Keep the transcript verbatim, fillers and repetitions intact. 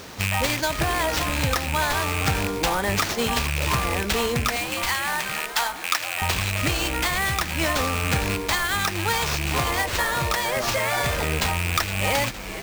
Please don't pass me a wine. Wanna see what can be made out of me and you. I'm wishing, yes, I'm wishing. It's